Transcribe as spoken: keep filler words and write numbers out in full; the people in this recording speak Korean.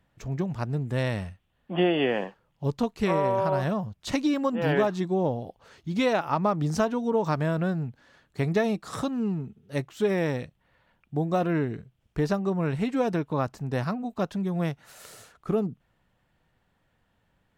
종종 봤는데 예, 예. 어떻게 어... 하나요? 책임은 예. 누가 지고 이게 아마 민사적으로 가면은 굉장히 큰 액수의 뭔가를 배상금을 해줘야 될 것 같은데 한국 같은 경우에 그런